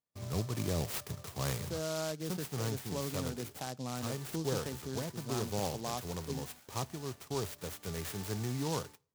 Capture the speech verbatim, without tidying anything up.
nobody else can claim. Uh, I guess Since the nineteen seventies, Times Square has rapidly evolved into one of the most popular tourist destinations in New York.